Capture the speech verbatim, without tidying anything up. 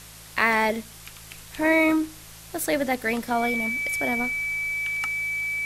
add home. Let's leave it that green color, you know, it's whatever.